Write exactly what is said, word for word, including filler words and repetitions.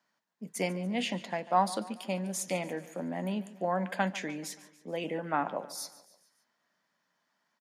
Its ammunition type also became the standard for many foreign countries' later models.